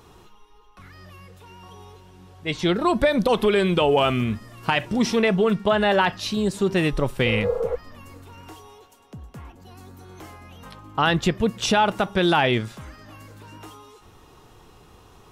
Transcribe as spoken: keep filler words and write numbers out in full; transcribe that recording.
Deci rupem totul în două. Hai, puși un nebun până la cinci sute de trofee. A început cearta pe live.